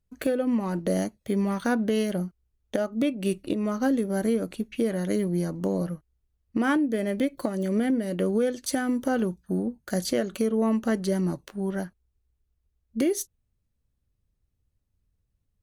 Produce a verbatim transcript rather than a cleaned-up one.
kelo moo dek pi mwaka abiro dok bigik i mwaka alip aryo ki pyera aryo wiye aboro. Man bene bikonyo me medo wel cam pa lupur kacel ki rwom pa jami apura. This